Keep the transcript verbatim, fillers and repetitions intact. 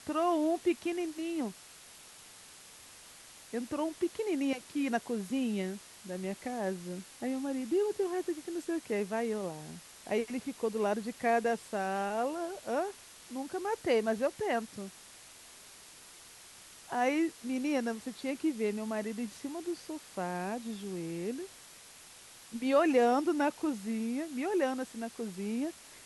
Entrou um pequenininho. Entrou um pequenininho aqui na cozinha da minha casa. Aí meu marido, eu tenho um rato aqui que não sei o que. Aí vai eu lá. Aí ele ficou do lado de cada sala. Hã? Nunca matei, mas eu tento. Aí, menina, você tinha que ver meu marido em cima do sofá, de joelho, me olhando na cozinha, me olhando assim na cozinha.